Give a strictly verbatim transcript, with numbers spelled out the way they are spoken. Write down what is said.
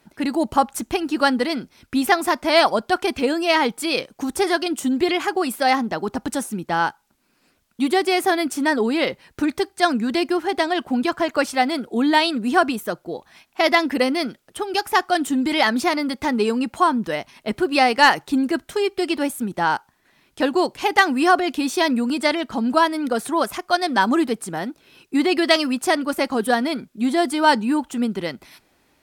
그리고 법 집행기관들은 비상사태에 어떻게 대응해야 할지 구체적인 준비를 하고 있어야 한다고 덧붙였습니다. 뉴저지에서는 지난 오일 불특정 유대교 회당을 공격할 것이라는 온라인 위협이 있었고 해당 글에는 총격 사건 준비를 암시하는 듯한 내용이 포함돼 에프비아이가 긴급 투입되기도 했습니다. 결국 해당 위협을 게시한 용의자를 검거하는 것으로 사건은 마무리됐지만 유대교당이 위치한 곳에 거주하는 뉴저지와 뉴욕 주민들은